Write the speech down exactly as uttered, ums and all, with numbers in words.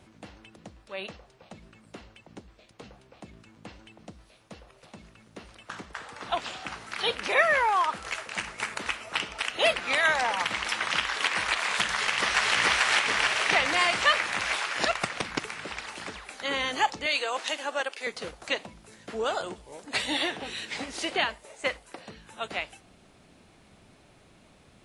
Wait. Oh, good girl. Good girl. Okay, Meg, up. Up. And up. There you go. Peg, how about up here, too? Good. Whoa. Sit down. Sit. Okay.